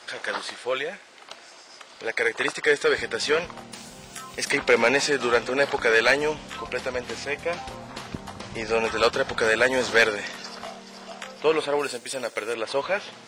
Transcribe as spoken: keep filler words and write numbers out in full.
caducifolia. La característica de esta vegetación es que permanece durante una época del año completamente seca y durante la otra época del año es verde. Todos los árboles empiezan a perder las hojas